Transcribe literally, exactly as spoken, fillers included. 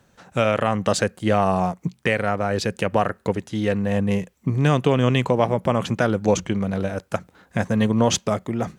Rantaset ja Teräväiset ja Barkovit jne, niin ne on tuonut jo niin kova panoksen tälle vuosikymmenelle, että, että ne niin kuin nostaa kyllä